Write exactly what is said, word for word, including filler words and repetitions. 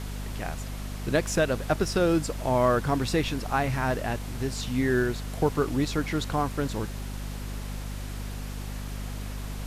Cast. The next set of episodes are conversations I had at this year's Corporate Researchers Conference, or